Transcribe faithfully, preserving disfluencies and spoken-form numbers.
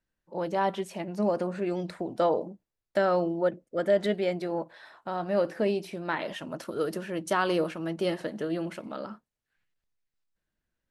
我家之前做都是用土豆的，我我在这边就呃没有特意去买什么土豆，就是家里有什么淀粉就用什么了。